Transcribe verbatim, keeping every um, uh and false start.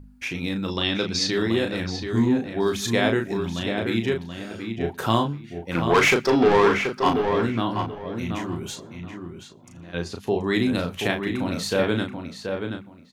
in the land of Assyria, and who were scattered in the land of Egypt will come and worship the Lord on the holy mountain in Jerusalem. And that is the full reading of chapter twenty-seven of